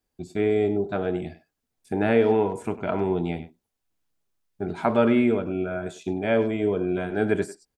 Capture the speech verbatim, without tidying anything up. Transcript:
ألفين وثمانية في نهائي أمم أفريقيا عموما يعني. الحضري ولا الشناوي ولا نادر